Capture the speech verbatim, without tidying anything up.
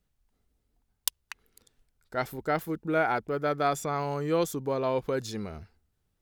Kafukafu kple akpedada sãwo yɔ subɔlawo ƒe dzi me.